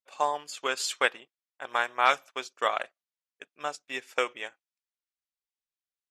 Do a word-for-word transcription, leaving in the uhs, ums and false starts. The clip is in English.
palms were sweaty, and my mouth was dry. It must be a phobia.